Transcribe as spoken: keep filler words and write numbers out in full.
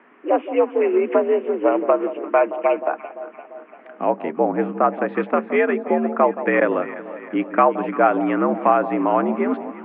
E assim eu fui fazer esse exame para ver se vai descartar. Ah, ok. Bom, o resultado sai sexta-feira e como cautela e caldo de galinha não fazem mal a ninguém,